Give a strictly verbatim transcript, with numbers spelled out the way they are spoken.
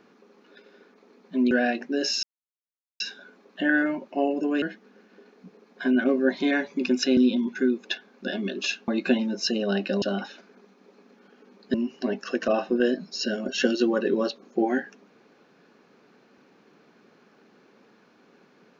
and you drag this arrow all the way over, and over here you can say the improved the image, or you can even say like a off and like click off of it so it shows it what it was before.